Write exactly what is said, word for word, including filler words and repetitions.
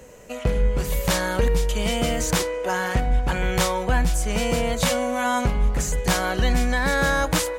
Without a kiss goodbye, I know I did you wrong, 'cause darling I was